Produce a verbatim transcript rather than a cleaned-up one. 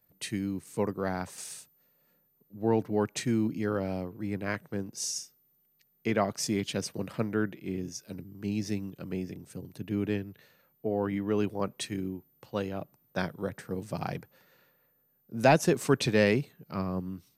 to photograph World War Two era reenactments. A D O C C H S one hundred is an amazing, amazing film to do it in, or you really want to play up that retro vibe. That's it for today. Um,